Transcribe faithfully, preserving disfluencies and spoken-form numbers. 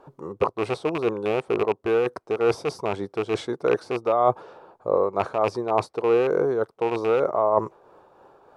protože jsou země v Evropě, které se snaží to řešit a jak se zdá, nachází nástroje, jak to lze a